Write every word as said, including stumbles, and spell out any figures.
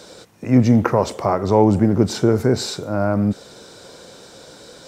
Eugene Cross Park has always been a good surface. Um,